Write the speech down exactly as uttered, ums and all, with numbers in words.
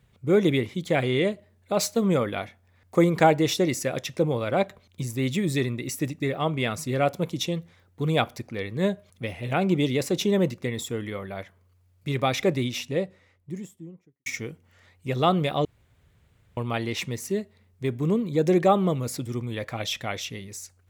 Böyle bir hikayeye rastlamıyorlar. Coen kardeşler ise açıklama olarak izleyici üzerinde istedikleri ambiyansı yaratmak için bunu yaptıklarını ve herhangi bir yasa çiğnemediklerini söylüyorlar. Bir başka deyişle dürüstlüğün çöküşü, yalan ve algı normalleşmesi ve bunun yadırganmaması durumuyla karşı karşıyayız.